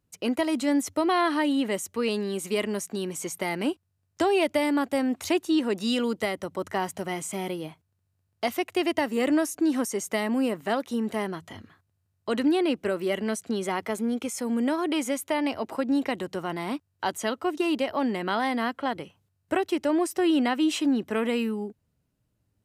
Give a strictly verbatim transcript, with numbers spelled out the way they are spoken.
Intelligence pomáhají ve spojení s věrnostními systémy? To je tématem třetího dílu této podcastové série. Efektivita věrnostního systému je velkým tématem. Odměny pro věrnostní zákazníky jsou mnohdy ze strany obchodníka dotované a celkově jde o nemalé náklady. Proti tomu stojí navýšení prodejů